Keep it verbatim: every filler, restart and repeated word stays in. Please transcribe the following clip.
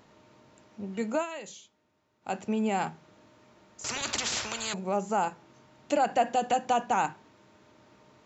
Убегаешь от меня, смотришь мне в глаза, тра-та-та-та-та-та.